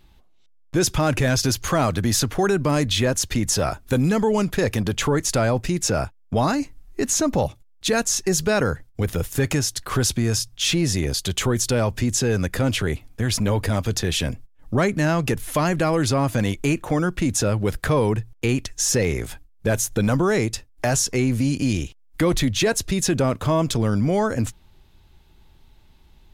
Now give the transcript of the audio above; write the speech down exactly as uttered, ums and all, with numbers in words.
This podcast is proud to be supported by Jets Pizza, the number one pick in Detroit-style pizza. Why? It's simple. Jets is better. With the thickest, crispiest, cheesiest Detroit-style pizza in the country, there's no competition. Right now, get five dollars off any eight-corner pizza with code eight save. That's the number eight, S A V E. Go to jets pizza dot com to learn more and